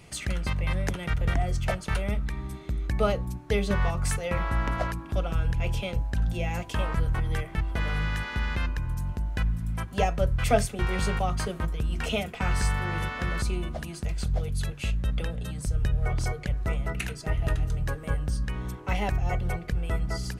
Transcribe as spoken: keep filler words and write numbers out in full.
it's transparent, and I put it as transparent. But there's a box there. Hold on, I can't, yeah, I can't go through there. Hold on. Yeah, but trust me, there's a box over there. You can't pass through unless you use exploits, which don't use them or else they'll get banned because I have admin commands. I have admin commands